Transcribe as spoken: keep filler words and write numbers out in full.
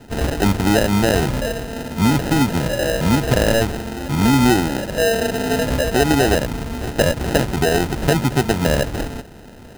implement, new season, new tag, new rules. Terminal. Saturday, the twenty-fifth of March.